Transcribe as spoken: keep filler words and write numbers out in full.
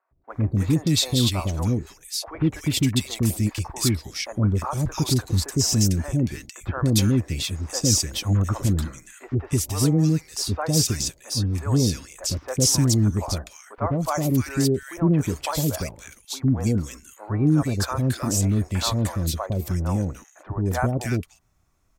When conditions change all over the place, quick strategic thinking is crucial. And with obstacles consistently impending, determination is essential in overcoming them. It's willingness, decisiveness, and resilience that sets Marines apart. Without fighting spirit, we don't just fight battles, we win them. Marines are the constant and make they shine to fight in the unknown. Through adaptable